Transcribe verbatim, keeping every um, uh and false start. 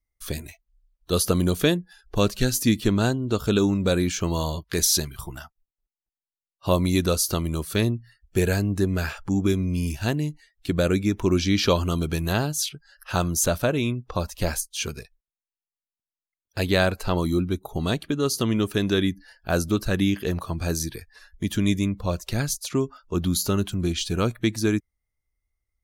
فنه. داستامینوفن پادکستیه که من داخل اون برای شما قصه میخونم. حامی داستامینوفن برند محبوب میهنه که برای پروژه شاهنامه به نثر همسفر این پادکست شده. اگر تمایل به کمک به داستامینوفن دارید از دو طریق امکان پذیره. میتونید این پادکست رو با دوستانتون به اشتراک بگذارید